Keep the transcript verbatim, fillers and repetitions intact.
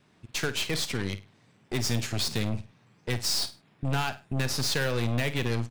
church history is interesting. It's not necessarily negative,